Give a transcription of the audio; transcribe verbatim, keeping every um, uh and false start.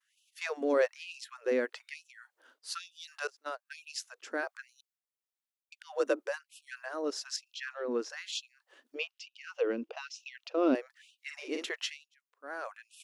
feel more at ease when they are together. Someone does not notice the trap in you. People with a bent for analysis and generalization meet together and pass their time in the interchange of proud and